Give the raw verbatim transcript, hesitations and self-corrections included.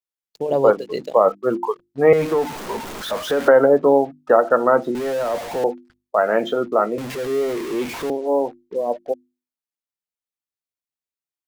थोड़ा बहुत तो बिल्कुल, देता हूँ। ब बिल्कुल। नहीं तो सबसे पहले तो क्या करना चाहिए आपको फाइनेंशियल प्लानिंग के लिए एक तो आपको